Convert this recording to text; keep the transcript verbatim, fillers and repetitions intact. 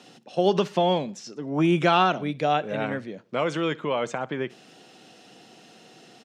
hold the phones. We got them. We got yeah. an interview. That was really cool. I was happy they